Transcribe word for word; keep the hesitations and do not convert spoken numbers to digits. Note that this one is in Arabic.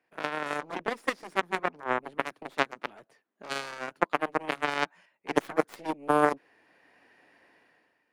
آآ والبلاي ستيشن صار فيه برضه مجموعة موسيقى طلعت، آآ أتوقع من ضمنها إذا فهمت في مود